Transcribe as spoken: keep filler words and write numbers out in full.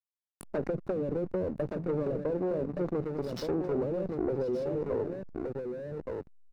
Aquesta derrota va suposar la pèrdua de totes les posicions humanes més enllà del Raó.